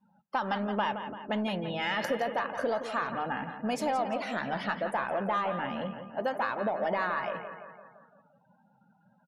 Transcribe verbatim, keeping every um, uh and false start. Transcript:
แต่มันแบบมันอย่างเงี้ยคือจ๊ะจ๋าคือเราถามแล้วนะไม่ใช่เราไม่ถามเราถามจ๊ะจ๋าว่าได้ไหมแล้วจ๊ะจ๋าก็บอกว่าได้